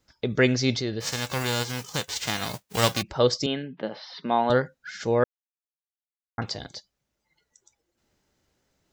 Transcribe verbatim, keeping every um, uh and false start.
it brings you to the Cynical Realism Clips channel, where I'll be posting the smaller, short content.